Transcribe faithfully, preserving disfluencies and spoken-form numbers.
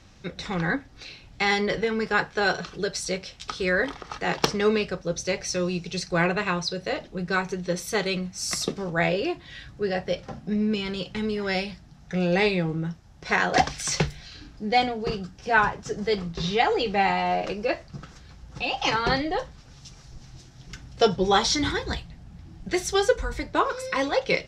toner. And then we got the lipstick here. That's no makeup lipstick, so you could just go out of the house with it. We got the setting spray. We got the Manny M U A Glam palette. Then we got the jelly bag and the blush and highlight. This was a perfect box. I like it.